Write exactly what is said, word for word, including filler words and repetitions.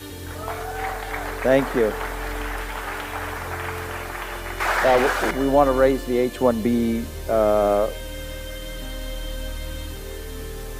Thank you. Uh, we want to raise the H one B uh,